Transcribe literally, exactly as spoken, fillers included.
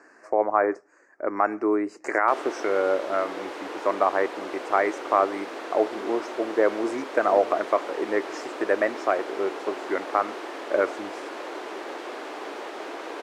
Form halt äh, man durch grafische ähm, Besonderheiten und Details quasi auch den Ursprung der Musik dann auch einfach in der Geschichte der Menschheit äh, zurückführen kann, äh, finde ich